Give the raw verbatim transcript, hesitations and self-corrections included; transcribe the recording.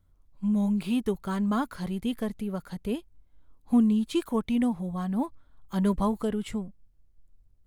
મોંઘી દુકાનમાં ખરીદી કરતી વખતે હું નીચી કોટીનો હોવાનો અનુભવ કરું છું.